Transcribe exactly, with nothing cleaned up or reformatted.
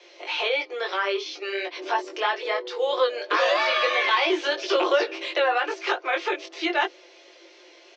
heldenreichen, fast gladiatorenartigen Reise zurück. Wer war das gerade mal? fünf vier